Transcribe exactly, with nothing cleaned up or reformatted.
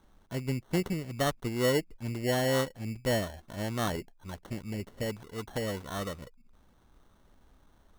I've been thinking about the rope and wire and bear all night, and I can't make heads or tails out of it.